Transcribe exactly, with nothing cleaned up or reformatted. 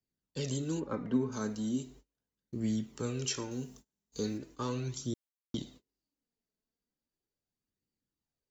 Eddino Abdul Hadi, Wee Beng Chong, and Ang Hin Kee.